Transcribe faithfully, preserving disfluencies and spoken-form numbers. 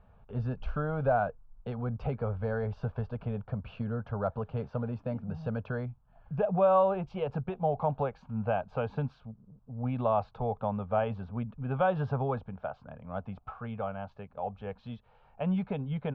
is it true that it would take a very sophisticated computer to replicate some of these things, the symmetry? That, well, it's yeah, it's a bit more complex than that. So since we last talked on the vasers, we the vasers have always been fascinating, right? These pre-dynastic objects, and you can you can